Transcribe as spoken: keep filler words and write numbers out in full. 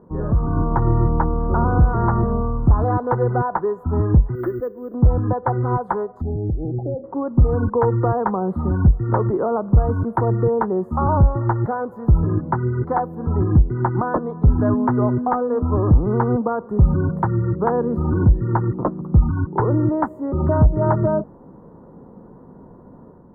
Yeah. Charlie, I know they bad this thing. It's a good name, better pass routine. Good name, go buy mansion. No be all advice you for daily. Oh, can't you see? Carefully, money is the root of all evil. Mm, but it's sweet, very sweet. Only see